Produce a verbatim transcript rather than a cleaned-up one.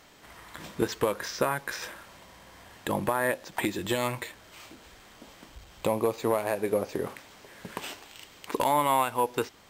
This book sucks. Don't buy it. It's a piece of junk. Don't go through what I had to go through. So all in all, I hope this